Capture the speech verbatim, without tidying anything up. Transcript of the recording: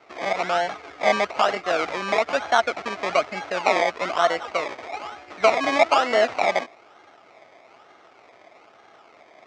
animal, and metardicode, a microscopic creature that can survive in outer space. Rounding up our list are the